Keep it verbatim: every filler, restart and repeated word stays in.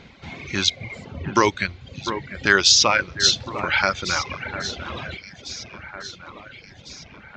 is broken. There is silence for half an hour.